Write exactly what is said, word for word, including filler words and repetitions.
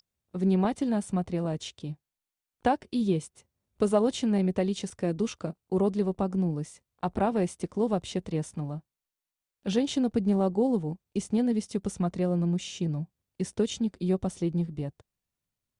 Внимательно осмотрела очки. Так и есть. Позолоченная металлическая дужка уродливо погнулась, а правое стекло вообще треснуло. Женщина подняла голову и с ненавистью посмотрела на мужчину, источник ее последних бед.